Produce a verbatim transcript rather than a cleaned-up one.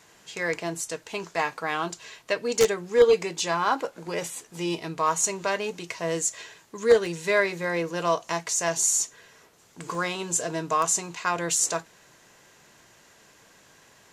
here against a pink background, that we did a really good job with the embossing buddy, because really very, very little excess grains of embossing powder stuck.